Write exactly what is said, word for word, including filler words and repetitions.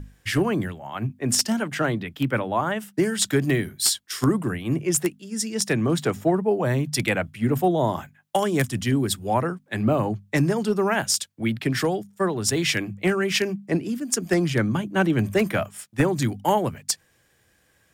Enjoying your lawn instead of trying to keep it alive? There's good news. TruGreen is the easiest and most affordable way to get a beautiful lawn. All you have to do is water and mow, and they'll do the rest. Weed control, fertilization, aeration, and even some things you might not even think of. They'll do all of it.